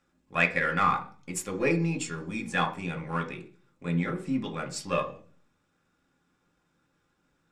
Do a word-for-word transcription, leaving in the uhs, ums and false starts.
Like it or not, it's the way nature weeds out the unworthy when you're feeble and slow.